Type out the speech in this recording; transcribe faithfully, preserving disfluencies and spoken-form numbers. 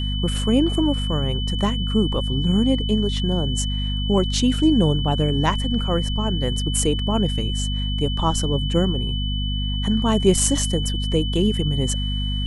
refrain from referring to that group of learned English nuns who are chiefly known by their Latin correspondence with Saint Boniface, the Apostle of Germany, and by the assistance which they gave him in his